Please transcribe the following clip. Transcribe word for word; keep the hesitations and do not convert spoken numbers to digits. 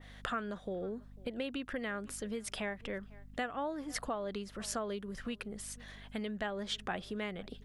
Upon the whole, it may be pronounced of his character that all his qualities were sullied with weakness and embellished by humanity.